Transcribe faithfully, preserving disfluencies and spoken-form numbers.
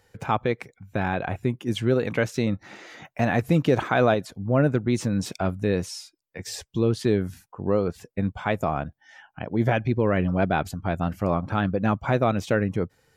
a topic that I think is really interesting. And I think it highlights one of the reasons of this explosive growth in Python. Right? We've had people writing web apps in Python for a long time, but now Python is starting to